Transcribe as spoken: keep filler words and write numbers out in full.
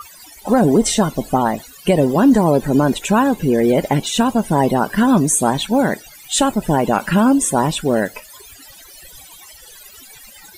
Grow with Shopify. Get a one dollar per month trial period at shopify.com slash work. Shopify.com slash work.